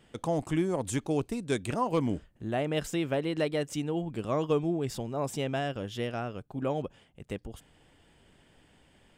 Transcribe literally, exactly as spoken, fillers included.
Conclure du côté de Grand Remous. La M R C Vallée de la Gatineau, Grand Remous et son ancien maire Gérard Coulombe étaient pour